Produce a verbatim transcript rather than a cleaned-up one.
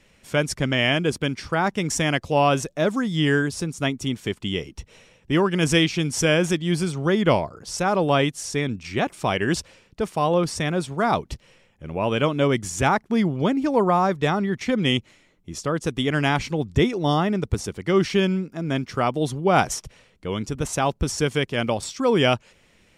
Defense Command has been tracking Santa Claus every year since nineteen fifty-eight. The organization says it uses radar, satellites, and jet fighters to follow Santa's route. And while they don't know exactly when he'll arrive down your chimney, he starts at the International Date Line in the Pacific Ocean and then travels west, going to the South Pacific and Australia.